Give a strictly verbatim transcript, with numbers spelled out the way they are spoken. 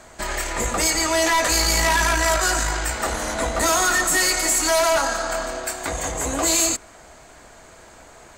Baby, when I get it out, never, I'm gonna take it slow. And we